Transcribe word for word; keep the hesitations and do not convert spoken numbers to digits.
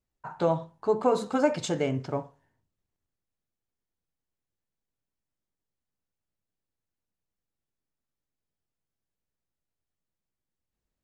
Esatto. Co- cos- cos'è che c'è dentro?